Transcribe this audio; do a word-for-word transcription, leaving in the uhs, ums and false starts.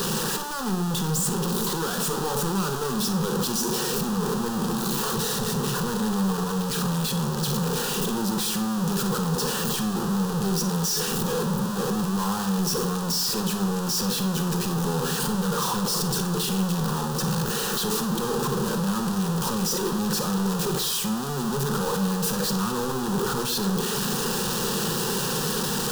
Right, for, well, for a lot of reasons, but just, you know, when, when I did my own explanation on this point, it was extremely difficult to run a business that relies on scheduling sessions with people when they're constantly changing all the time. So if we don't put that boundary in place, it makes our life extremely difficult, and it affects not only the person